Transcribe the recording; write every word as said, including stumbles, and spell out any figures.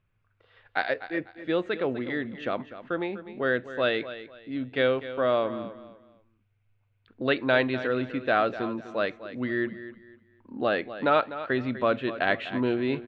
I, it feels like a weird jump for me, where it's like you go from late nineties, early two thousands, like weird, like not crazy budget action movie,